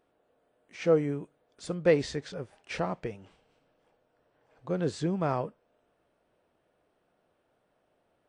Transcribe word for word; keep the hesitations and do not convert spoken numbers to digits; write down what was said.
show you some basics of chopping. I'm going to zoom out